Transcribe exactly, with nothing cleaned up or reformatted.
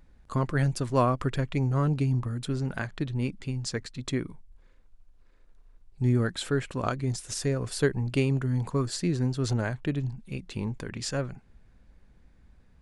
Comprehensive law protecting non-game birds was enacted in eighteen sixty-two. New York's first law against the sale of certain game during closed seasons was enacted in eighteen thirty-seven.